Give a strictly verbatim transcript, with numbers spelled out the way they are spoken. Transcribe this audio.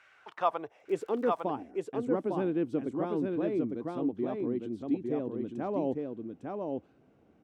Coven is under Coven fire is as under representatives fire. of the as Crown claim that some of the operations detailed in the tell-all